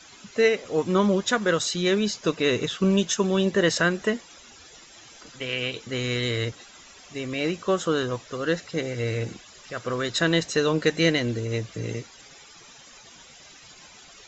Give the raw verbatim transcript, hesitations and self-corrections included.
Te- o no mucha, pero sí he visto que es un nicho muy interesante de, de, de médicos o de doctores que, que aprovechan este don que tienen de, de